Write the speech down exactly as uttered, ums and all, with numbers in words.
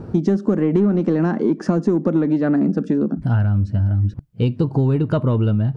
Teachers को ready होने के लिए ना एक साल से ऊपर लगी जाना है इन सब चीज़ों में। आराम से आराम से। एक तो कोविड का प्रॉब्लम है,